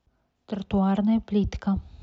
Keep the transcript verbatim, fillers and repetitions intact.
тротуарная плитка